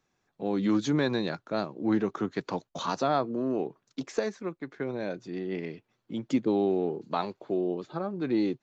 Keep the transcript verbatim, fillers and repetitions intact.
어, 요즘에는 약간 오히려 그렇게 더 과장하고 익살스럽게 표현해야지 인기도 많고 사람들이